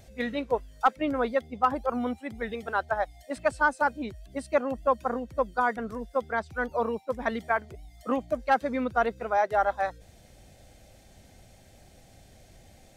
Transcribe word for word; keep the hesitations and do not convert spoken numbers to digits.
Building को अपनी नोयत की वाहिद और मुनफरिद बिल्डिंग बनाता है। इसके साथ साथ ही इसके रूफटॉप पर रूफटॉप गार्डन, रूफटॉप रेस्टोरेंट और रूफटॉप हेलीपैड, रूफटॉप कैफे भी मुतारिफ करवाया जा रहा है।